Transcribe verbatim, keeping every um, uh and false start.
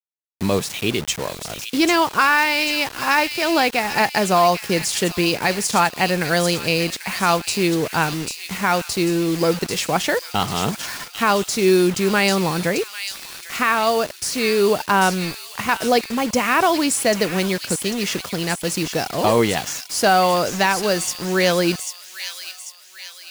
most hated chore was. You know, I I feel like a, as all kids should be, I was taught at an early age how to um how to load the dishwasher, uh-huh, how to do my own laundry, how to um how, like my dad always said that when you're cooking you should clean up as you go. Oh yes. So that was really